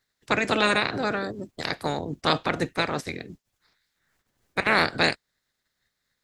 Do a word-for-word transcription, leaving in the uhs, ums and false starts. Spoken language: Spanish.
Perritos ladrando, pero ya como en todas partes perros, así que. Pero, pero